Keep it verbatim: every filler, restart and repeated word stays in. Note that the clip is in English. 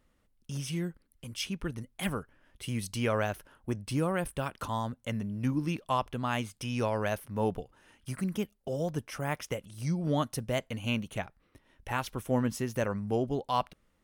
Easier and cheaper than ever to use D R F with D R F dot com and the newly optimized D R F Mobile. You can get all the tracks that you want to bet and handicap. Past performances that are mobile opt